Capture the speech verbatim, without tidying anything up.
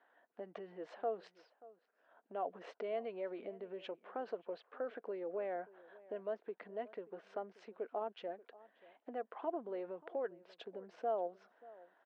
than did his hosts. Notwithstanding every individual present was perfectly aware that it must be connected with some secret object, and that probably of importance to themselves.